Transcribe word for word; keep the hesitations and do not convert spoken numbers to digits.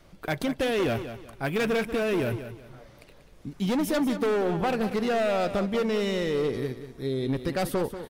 ¿A quién te va a llevar? ¿A qué lateral te va a llevar? Y en ese ámbito, Vargas quería también, eh, eh, en este caso,